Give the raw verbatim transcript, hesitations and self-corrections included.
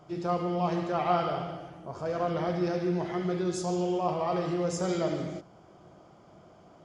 كتاب الله تعالى، وخير الهدي هدي محمد صلى الله عليه وسلم،